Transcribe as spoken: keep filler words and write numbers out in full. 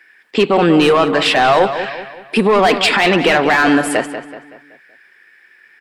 people knew of the show, people were like trying to get around the system.